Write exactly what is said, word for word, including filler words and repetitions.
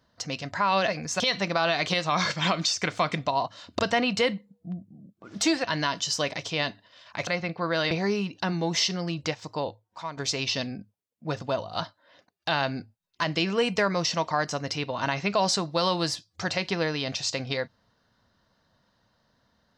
to make him proud. I can't think about it. I can't talk about it. I'm just gonna fucking bawl. But then he did two things, and that just like, I can't, I, I think we're really very emotionally difficult conversation with Willa. Um, and they laid their emotional cards on the table. And I think also Willa was particularly interesting here.